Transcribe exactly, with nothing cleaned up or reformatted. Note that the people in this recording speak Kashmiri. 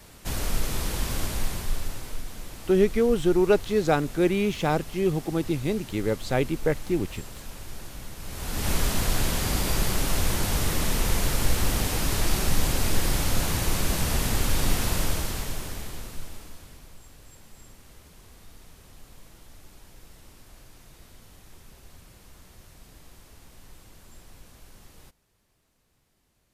تُہۍ ہیٚکِو ضروٗرت چہِ زانٛکٲری شہرچہِ حکوٗمت ہِنٛد کہِ وٮ۪ب سایٹہِ پٮ۪ٹھ تہِ وٕچھِتھ ۔